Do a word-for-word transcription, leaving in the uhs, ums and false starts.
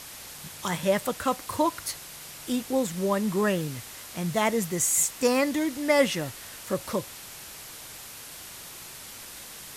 A half a cup cooked equals one grain, and that is the standard measure for cooked